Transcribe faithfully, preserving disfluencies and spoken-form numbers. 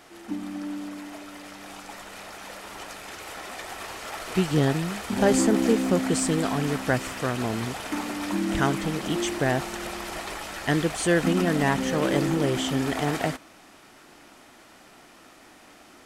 Begin by simply focusing on your breath for a moment, counting each breath and observing your natural inhalation and exhalation.